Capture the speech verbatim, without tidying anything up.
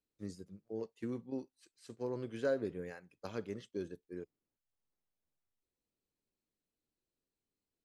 izledim. O T V bu spor onu güzel veriyor yani. Daha geniş bir özet veriyor.